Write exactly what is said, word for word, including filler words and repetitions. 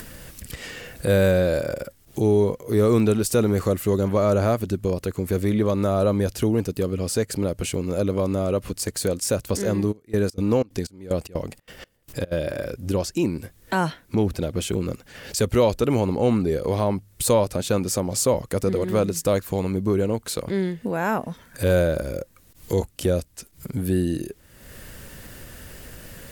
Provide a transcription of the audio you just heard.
Eh, och, och jag underställer mig själv frågan, vad är det här för typ av attraktion? För jag vill ju vara nära, men jag tror inte att jag vill ha sex med den här personen eller vara nära på ett sexuellt sätt. Fast mm. ändå är det någonting som gör att jag eh, dras in ah. mot den här personen. Så jag pratade med honom om det och han sa att han kände samma sak. Att det hade mm. varit väldigt starkt för honom i början också. Mm. Wow. Eh, och att vi...